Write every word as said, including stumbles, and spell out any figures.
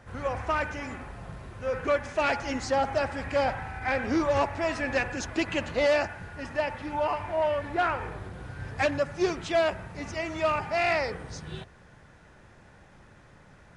who are fighting the good fight in South Africa and who are present at this picket here is that you are all young and the future is in your hands.